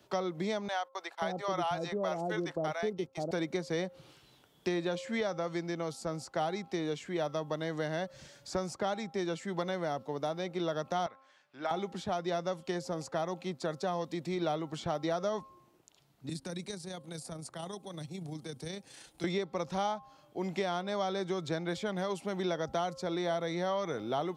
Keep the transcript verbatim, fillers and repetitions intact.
कल भी हमने आपको दिखाई थी और आज एक बार फिर दिखा रहे हैं कि किस तरीके से तेजस्वी यादव इन दिनों संस्कारी तेजस्वी यादव बने हुए हैं, संस्कारी तेजस्वी बने हुए हैं। आपको बता दें कि लगातार लालू प्रसाद यादव के संस्कारों की चर्चा होती थी। लालू प्रसाद यादव जिस तरीके से अपने संस्कारों को नहीं भूलते थे, तो ये प्रथा उनके आने वाले जो जनरेशन है उसमें भी लगातार चली आ रही है। और लालू